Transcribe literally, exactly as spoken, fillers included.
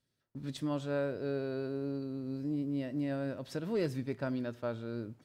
być może yy, nie, nie obserwuję z wypiekami na twarzy